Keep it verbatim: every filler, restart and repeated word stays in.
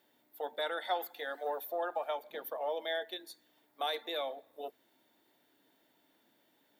for better health care, more affordable health care for all Americans, my bill will